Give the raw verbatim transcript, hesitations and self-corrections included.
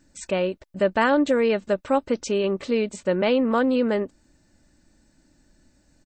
landscape. The boundary of the property includes the main monument